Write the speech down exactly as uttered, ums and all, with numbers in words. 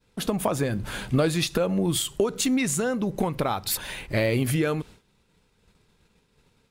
Estamos fazendo. Nós estamos otimizando o contrato. É, enviamos